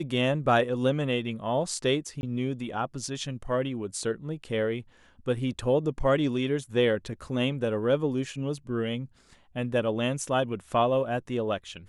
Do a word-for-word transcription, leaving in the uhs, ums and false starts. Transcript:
began by eliminating all states he knew the opposition party would certainly carry, but he told the party leaders there to claim that a revolution was brewing and that a landslide would follow at the election.